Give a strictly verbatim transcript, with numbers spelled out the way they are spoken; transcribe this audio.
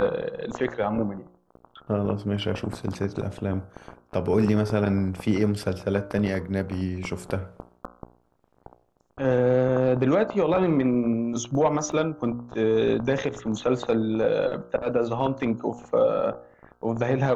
الفكره عموما يعني. خلاص ماشي، اشوف سلسلة الافلام. طب قول لي مثلا في ايه مسلسلات تانية اجنبي شفتها؟ آه، دلوقتي والله من اسبوع مثلا كنت آه، داخل في مسلسل آه، بتاع ذا هانتنج اوف اوف ذا هيل